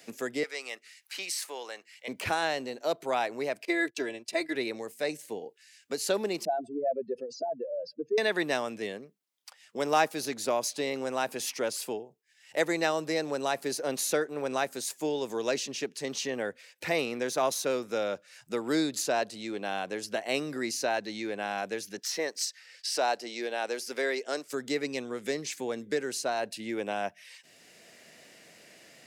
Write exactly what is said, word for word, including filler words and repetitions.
and forgiving and peaceful and, and kind and upright, and we have character and integrity and we're faithful. But so many times we have a different side to us. But then every now and then, when life is exhausting, when life is stressful, every now and then when life is uncertain, when life is full of relationship tension or pain, there's also the, the rude side to you and I. There's the angry side to you and I. There's the tense side to you and I. There's the very unforgiving and revengeful and bitter side to you and I.